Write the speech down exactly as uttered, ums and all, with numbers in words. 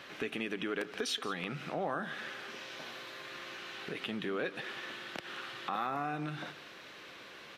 they can either do it at this screen or they can do it on